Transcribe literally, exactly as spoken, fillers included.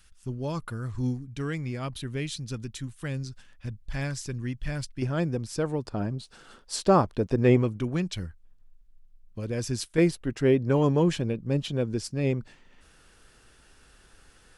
The walker, who, during the observations of the two friends, had passed and repassed behind them several times, stopped at the name of De Winter. But as his face betrayed no emotion at mention of this name,